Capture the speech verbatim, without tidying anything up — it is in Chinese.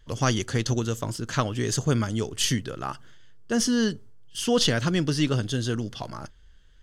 的话，也可以透过这个方式看，我觉得也是会蛮有趣的啦。但是说起来，它并不是一个很正式的路跑嘛。